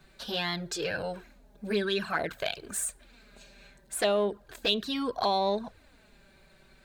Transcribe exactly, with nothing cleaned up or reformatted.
can do really hard things. So thank you all